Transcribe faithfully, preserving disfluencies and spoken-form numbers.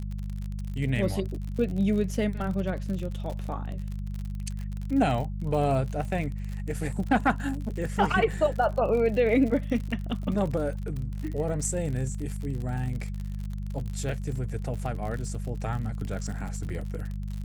You name well, so one. But you would say Michael Jackson's your top five? No, but I think if we... if we I thought that's what we were doing right now. No, but what I'm saying is if we rank objectively the top five artists of all time, Michael Jackson has to be up there.